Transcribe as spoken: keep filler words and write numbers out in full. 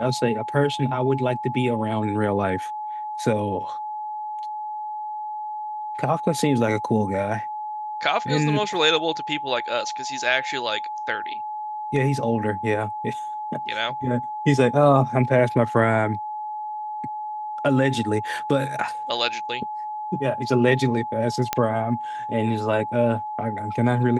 I'll say a person I would like to be around in real life. So Kafka seems like a cool guy. Kafka is the And most relatable to people like us because he's actually like thirty, yeah, he's older. Yeah. you know? Yeah. He's like, oh, I'm past my prime, allegedly. But Allegedly. yeah, he's allegedly past his prime. And he's like, uh, I, can I really